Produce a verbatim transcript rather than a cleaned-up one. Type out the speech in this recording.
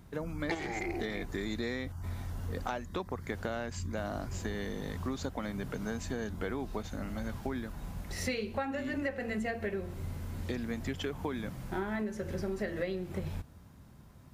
Era un mes, este, te diré, eh, alto, porque acá es la se cruza con la independencia del Perú, pues en el mes de julio. Sí, ¿cuándo es la independencia del Perú? El veintiocho de julio. Ah, nosotros somos el veinte.